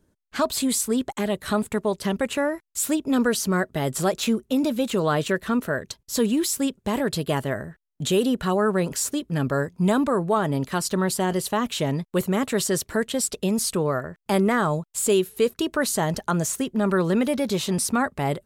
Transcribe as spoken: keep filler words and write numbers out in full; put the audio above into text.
Helps you sleep at a comfortable temperature? Sleep Number Smart Beds let you individualize your comfort so you sleep better together. J D Power ranks Sleep Number number one in customer satisfaction with mattresses purchased in-store. And now, save fifty percent on the Sleep Number Limited Edition Smart Bed